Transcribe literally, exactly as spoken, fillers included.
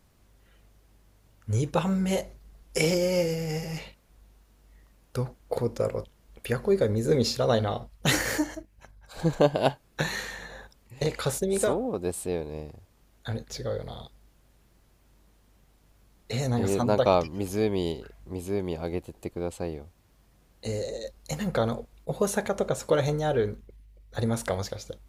にばんめ、えー、どこだろう。琵琶湖以外湖知らないな。え、霞が、そうですよね。あれ違うよな。えー、なんかえ、なんか三択。湖、湖あげてってくださいよ。えー、え、なんかあの、大阪とかそこら辺にある、ありますかもしかして。